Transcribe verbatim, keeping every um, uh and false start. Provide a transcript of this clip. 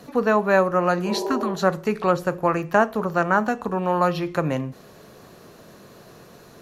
Podeu veure la llista dels articles de qualitat ordenada cronològicament.